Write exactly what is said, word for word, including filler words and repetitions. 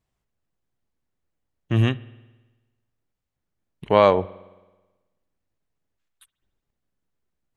Mhm. Waouh.